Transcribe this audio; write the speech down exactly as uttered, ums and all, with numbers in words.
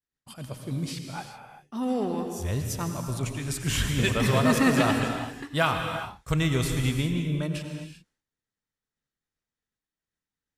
auch einfach für mich behalten. Oh. Seltsam, aber so steht es geschrieben, oder so hat er es gesagt. Ja, Cornelius, für die wenigen Menschen,